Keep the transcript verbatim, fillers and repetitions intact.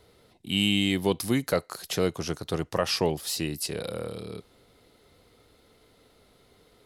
И вот вы, как человек уже, который прошел все эти...